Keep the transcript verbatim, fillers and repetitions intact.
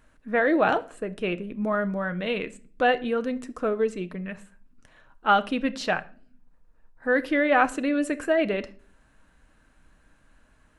Very well, said Katy, more and more amazed, but yielding to Clover's eagerness. I'll keep it shut. Her curiosity was excited.